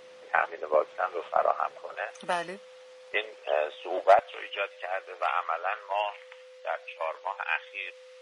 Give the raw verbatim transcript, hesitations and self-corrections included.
تامین واکسن رو فراهم کنه. بله. این صعوبت رو ایجاد کرده و عملا ما در چهار ماه اخیر